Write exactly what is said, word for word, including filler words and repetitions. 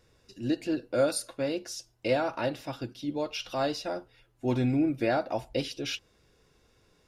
Little Earthquakes eher einfache Keyboard-Streicher wurde nun Wert auf echte St